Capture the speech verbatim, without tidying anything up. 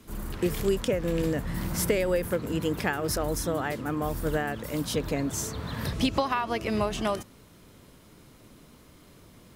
If we can stay away from eating cows also, I'm, I'm all for that, and chickens. People have like emotional